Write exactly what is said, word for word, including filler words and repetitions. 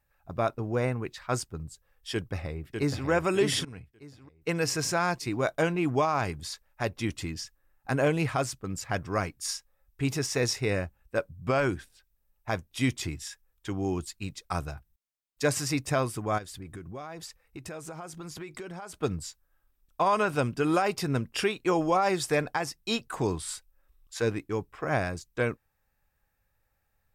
about the way in which husbands should behave should is behave. revolutionary. Is, in a society where only wives had duties and only husbands had rights, Peter says here that both have duties towards each other. Just as he tells the wives to be good wives, he tells the husbands to be good husbands. Honor them, delight in them, treat your wives then as equals, so that your prayers don't